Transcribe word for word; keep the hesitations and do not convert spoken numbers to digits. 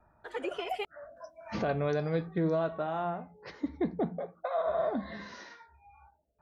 तन्मय तन्मय चूहा था।